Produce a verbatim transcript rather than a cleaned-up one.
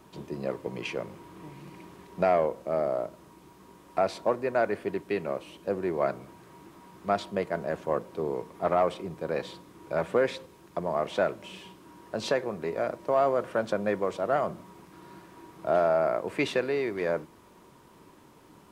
Centennial Commission. Now, uh, as ordinary Filipinos, everyone must make an effort to arouse interest, uh, first among ourselves, and secondly, uh, to our friends and neighbors around. Uh, officially, we are